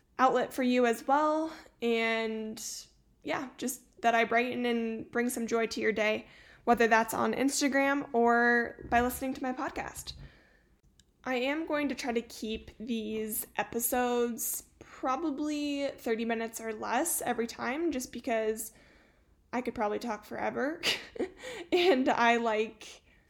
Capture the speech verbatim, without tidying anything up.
outlet for you as well. And yeah, just that I brighten and bring some joy to your day, whether that's on Instagram or by listening to my podcast. I am going to try to keep these episodes probably thirty minutes or less every time, just because I could probably talk forever. And I like